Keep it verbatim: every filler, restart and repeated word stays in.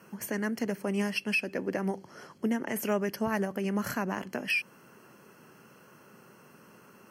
محسنم تلفنی آشنا شده بودم و اونم از رابطه و علاقه ما خبر داشت.